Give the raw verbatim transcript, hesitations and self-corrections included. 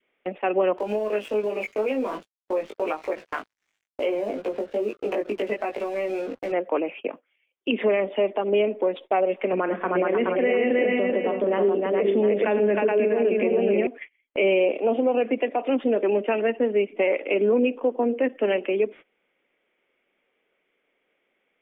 pensar, bueno, ¿cómo resuelvo los problemas? Pues por la fuerza. Eh, entonces él repite ese patrón en, en el colegio. Y suelen ser también pues padres que no manejan bien el estrés, entonces la, es un caldo de caldo en el que el niño eh, no solo repite el patrón, sino que muchas veces dice el único contexto en el que yo